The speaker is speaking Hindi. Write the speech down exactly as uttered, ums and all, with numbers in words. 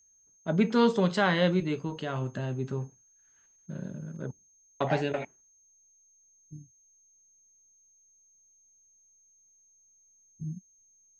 अभी तो सोचा है, अभी देखो क्या होता है अभी तो। अ, वापस से।